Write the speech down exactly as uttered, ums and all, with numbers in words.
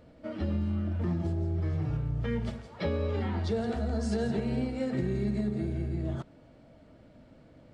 Just a big, big, big